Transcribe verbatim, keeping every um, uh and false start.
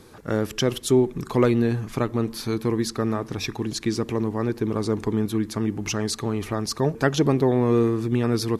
W czerwcu kolejny fragment torowiska na trasie kurlickiej zaplanowany, tym razem pomiędzy ulicami Bobrzańską a Inflancką. Także będą wymieniane zwroty